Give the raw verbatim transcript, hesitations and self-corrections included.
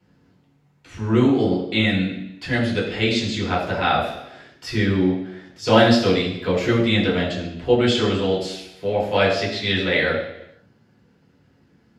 brutal in terms of the patience you have to have to design a study, go through the intervention, publish the results four, five, six years later,